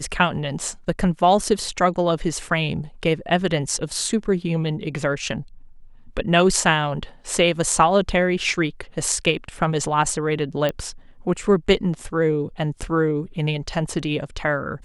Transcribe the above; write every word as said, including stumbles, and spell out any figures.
his countenance, the convulsive struggle of his frame gave evidence of superhuman exertion. But no sound, save a solitary shriek, escaped from his lacerated lips, which were bitten through and through in the intensity of terror.